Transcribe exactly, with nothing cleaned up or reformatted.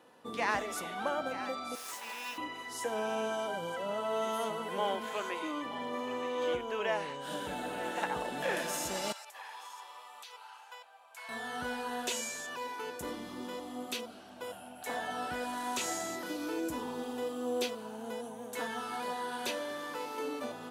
Got it. So mama, let me see some. Come on for me. Can you do that?